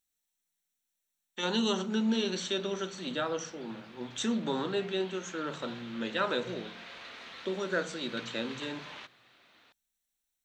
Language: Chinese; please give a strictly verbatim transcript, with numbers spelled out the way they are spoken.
对啊，那个那那些都是自己家的树嘛。我其实我们那边就是很每家每户都会在自己的田间